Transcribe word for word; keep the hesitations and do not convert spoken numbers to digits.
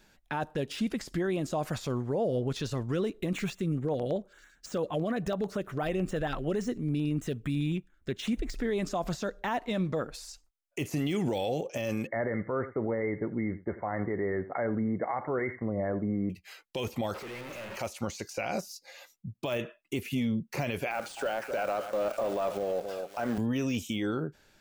at the Chief Experience Officer role, which is a really interesting role. So I want to double click right into that. What does it mean to be the Chief Experience Officer at Emburse? It's a new role, and at Emburse, the way that we've defined it is I lead operationally, I lead both marketing and customer success. But if you kind of abstract that up a, a level, I'm really here